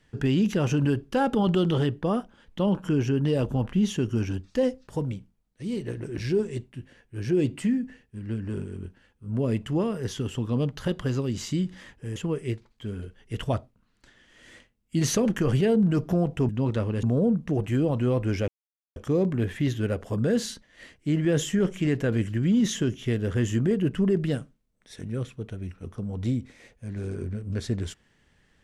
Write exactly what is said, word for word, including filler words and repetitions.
pays, car je ne t'abandonnerai pas tant que je n'ai accompli ce que je t'ai promis. Vous voyez, le, le, je et, le je et tu, le, le, moi et toi, sont quand même très présents ici, euh, est euh, étroite. Il semble que rien ne compte donc la relation monde pour Dieu en dehors de Jacob, le fils de la promesse. Il lui assure qu'il est avec lui, ce qui est le résumé de tous les biens. Le Seigneur soit avec lui, comme on dit, le, le, le, le